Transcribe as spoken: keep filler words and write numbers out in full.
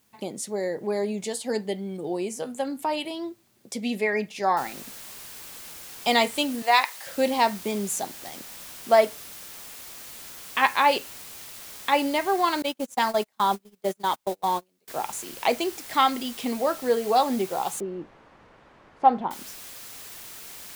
seconds where, where you just heard the noise of them fighting to be very jarring. And I think that could have been something. Like, I I, I never want to make it sound like comedy does not belong in Degrassi. I think the comedy can work really well in Degrassi sometimes.